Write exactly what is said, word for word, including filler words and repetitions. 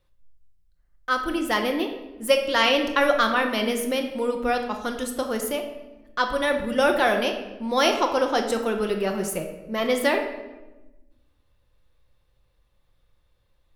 আপুনি জানেনে যে ক্লায়েণ্ট আৰু আমাৰ মেনেজমেণ্ট মোৰ ওপৰত অসন্তুষ্ট হৈছে? আপোনাৰ ভুলৰ কাৰণে ময়েই সকলো সহ্য কৰিবলগীয়া হৈছে। মেনেজাৰ